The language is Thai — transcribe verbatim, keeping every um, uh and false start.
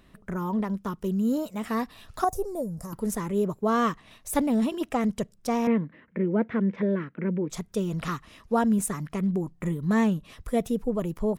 ร้องดังต่อไปนี้นะคะข้อที่หนึ่งค่ะคุณสารีบอกว่าเสนอให้มีการจดแจ้งหรือว่าทำฉลากระบุชัดเจนค่ะว่ามีสารกันบูดหรือไม่เพื่อที่ผู้บริโภค